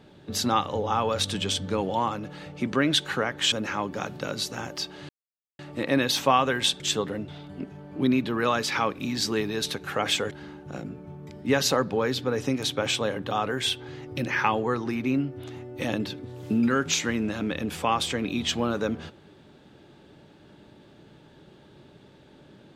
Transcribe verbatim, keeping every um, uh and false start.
It's not allow us to just go on. He brings correction, how God does that. And as fathers, children, we need to realize how easily it is to crush our, um, yes, our boys, but I think especially our daughters, in how we're leading and nurturing them and fostering each one of them.